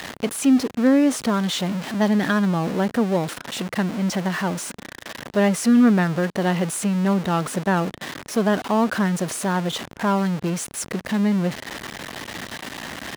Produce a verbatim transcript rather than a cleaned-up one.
It seemed very astonishing that an animal like a wolf should come into the house, but I soon remembered that I had seen no dogs about, so that all kinds of savage, prowling beasts could come in with